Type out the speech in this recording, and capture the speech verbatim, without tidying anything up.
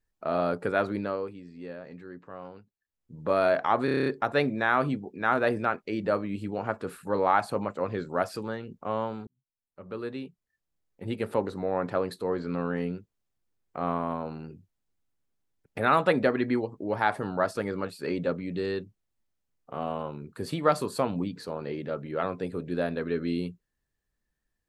uh, because as we know, he's yeah injury prone. But I I think now he now that he's not in A E W, he won't have to rely so much on his wrestling um ability, and he can focus more on telling stories in the ring. Um, and I don't think W W E will, will have him wrestling as much as A E W did. Um, because he wrestled some weeks on A E W. I don't think he'll do that in W W E.